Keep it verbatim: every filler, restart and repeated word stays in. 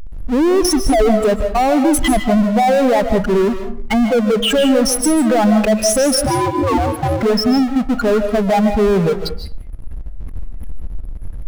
We suppose that all this happened very rapidly, and that the tree was still growing up so slowly it was not difficult for them to read it.